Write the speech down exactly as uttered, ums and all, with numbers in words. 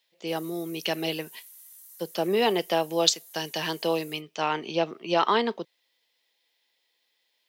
ja muu, mikä meille tota, myönnetään vuosittain tähän toimintaan. Ja, ja aina kun